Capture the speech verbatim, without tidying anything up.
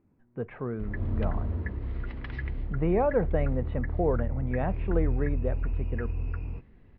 the true God. The other thing that's important when you actually read that particular